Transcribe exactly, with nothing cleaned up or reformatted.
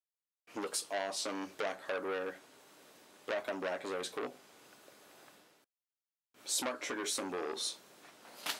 Looks awesome. Black hardware. Black on black is always cool. Smart trigger symbols.